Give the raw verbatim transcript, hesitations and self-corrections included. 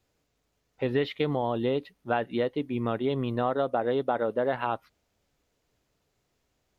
پزشک معالج وضعیت بیماری مینا را برای برادر هفت